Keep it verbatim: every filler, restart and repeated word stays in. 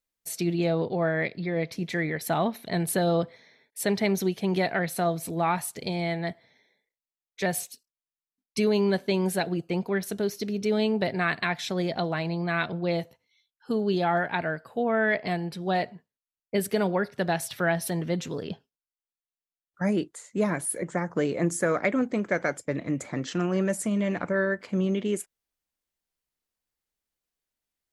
studio or you're a teacher yourself. And so sometimes we can get ourselves lost in just doing the things that we think we're supposed to be doing, but not actually aligning that with who we are at our core and what is going to work the best for us individually. Right. Yes, exactly. And so I don't think that that's been intentionally missing in other communities.